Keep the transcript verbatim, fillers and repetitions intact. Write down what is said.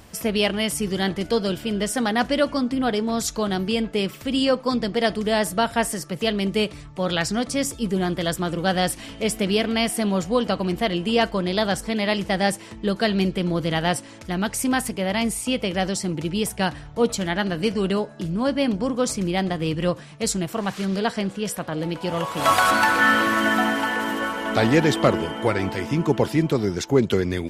este viernes y durante todo el fin de semana, pero continuaremos con ambiente frío, con temperaturas bajas, especialmente por las noches y durante las madrugadas. Este viernes hemos vuelto a comenzar el día con heladas generalizadas localmente moderadas. La máxima se quedará en siete grados en Briviesca, ocho en Aranda de Duero y nueve en Burgos y Miranda de Ebro. Es una información de la Agencia Estatal de Meteorología. Talleres Pardo, cuarenta y cinco por ciento de descuento en neumáticos.